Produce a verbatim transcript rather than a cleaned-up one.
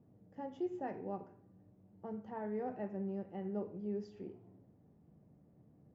Countryside Walk Ontario Avenue and Loke Yew Street